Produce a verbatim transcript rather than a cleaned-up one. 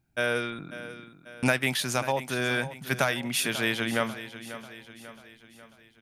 największe zawody. Wydaje mi się, że jeżeli miałem